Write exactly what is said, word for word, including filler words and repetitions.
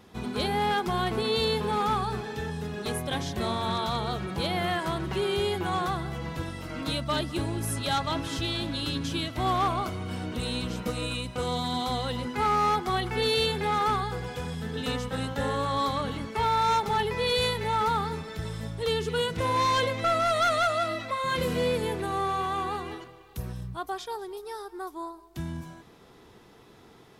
Мне малина не страшна, мне ангина, не боюсь я вообще ничего, лишь бы только Мальвина, лишь бы только Мальвина, лишь бы только Мальвина обожала меня одного.